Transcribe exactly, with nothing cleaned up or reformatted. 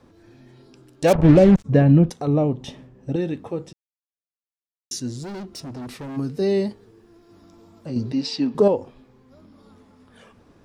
Double lines, they are not allowed. Re-record. This is it. And then from there, like this you go.